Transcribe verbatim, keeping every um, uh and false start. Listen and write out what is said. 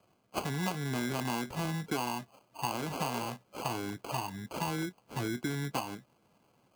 請問你有冇聽過海下隨塘區喺邊度？